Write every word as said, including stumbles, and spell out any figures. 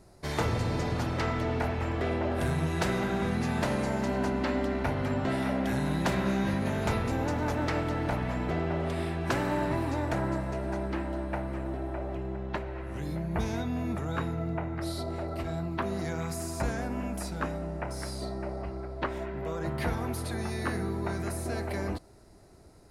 To you with a second